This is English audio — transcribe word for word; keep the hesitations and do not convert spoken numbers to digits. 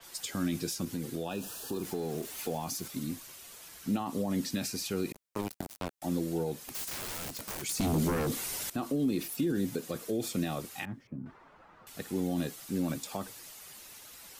turning to something like political philosophy, not wanting to necessarily on the world to perceive the world, not only of theory but like also now of action. Like we want to we want to talk